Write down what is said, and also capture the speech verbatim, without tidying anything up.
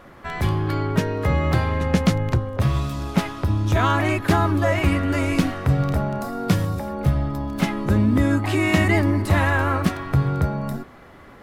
Johnny come lately, the new kid in town.